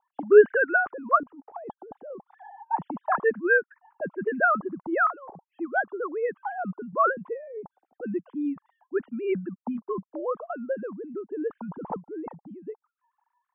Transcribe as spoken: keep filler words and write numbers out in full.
She was so lost in one from place herself. As she sat at work, and sitting down to the piano, she rattled away a triumphant voluntary on the keys, which made the people pause under the window to listen to her brilliant music.